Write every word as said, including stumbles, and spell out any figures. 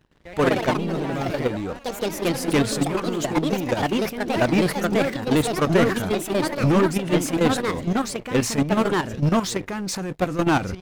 por el camino del Evangelio. Que el Señor los bendiga, la Virgen les proteja. No olviden esto. El Señor no se cansa de perdonar.